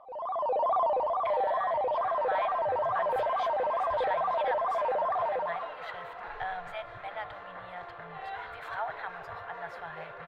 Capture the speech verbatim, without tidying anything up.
Männer dominiert und wir Frauen haben uns auch anders verhalten.